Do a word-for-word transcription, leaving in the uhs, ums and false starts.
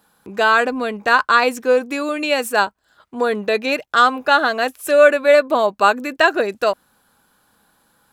Guard म्हणटा आयज गर्दी उणी आसा, म्हणटकीर आमकां हांगां चड वेळ भोंवपाक दिता खंय तो.